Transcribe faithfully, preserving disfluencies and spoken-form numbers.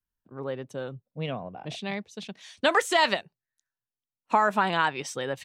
related to we know all about missionary it. position. Number seven, horrifying, obviously, the